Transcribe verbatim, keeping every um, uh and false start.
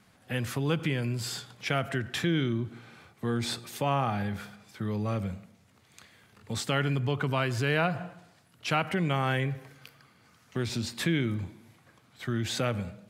and Philippians chapter two, verse five through eleven. We'll start in the book of Isaiah, chapter nine, verses two through seven.